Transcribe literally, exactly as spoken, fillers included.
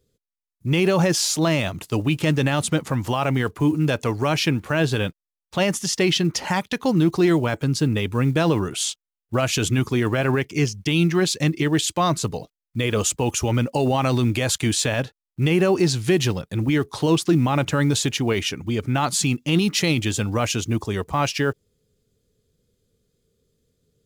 NATO has slammed the weekend announcement from Vladimir Putin that the Russian president plans to station tactical nuclear weapons in neighboring Belarus. Russia's nuclear rhetoric is dangerous and irresponsible, NATO spokeswoman Oana Lungescu said. NATO is vigilant and we are closely monitoring the situation. We have not seen any changes in Russia's nuclear posture